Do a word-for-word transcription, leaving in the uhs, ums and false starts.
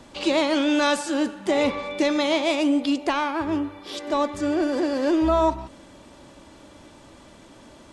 危険なすっててめんぎた一つの